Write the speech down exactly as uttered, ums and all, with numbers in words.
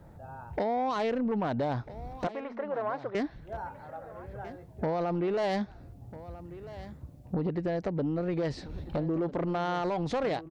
Oh, airnya belum ada. Oh, tapi listrik udah masuk ya? Ya, alhamdulillah. Oh, alhamdulillah ya. Oh, alhamdulillah ya. Oh, jadi ternyata bener nih guys. Yang dulu pernah longsor ya?